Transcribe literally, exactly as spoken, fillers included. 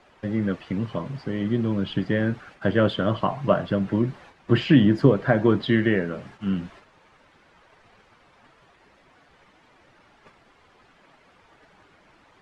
一定的平衡，所以运动的时间还是要选好，晚上不不适宜做太过剧烈的。嗯。